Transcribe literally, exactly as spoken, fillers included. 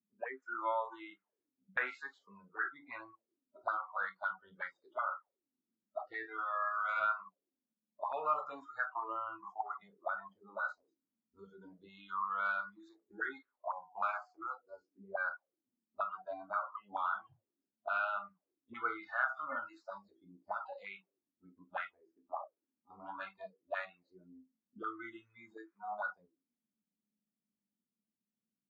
they threw all the basics from the very beginning of how to play country bass guitar. Okay, there are um, a whole lot of things we have to learn before we get right into the lessons. Those are going to be your uh, music theory. I'll blast through it. That's the uh, lovely thing about Rewind. Um, anyway, you have to learn these things. If you can count to eight, we can play bass guitar. I'm going to make it that easy on you. No reading music, no nothing.